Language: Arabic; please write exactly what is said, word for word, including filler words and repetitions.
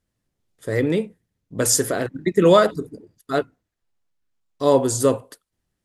فاهمني؟ بس في اغلبيه الوقت اه بالظبط.